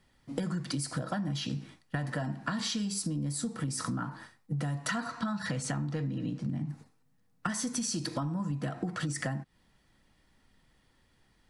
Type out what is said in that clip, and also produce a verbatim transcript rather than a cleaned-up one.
ეგვიპტის ქვეყანაში, რადგან არ შეისმინეს სუფრის ხმა და თაღფან ხესამდე მივიდნენ. ასეთი სიტყვა მოვიდა უფლისგან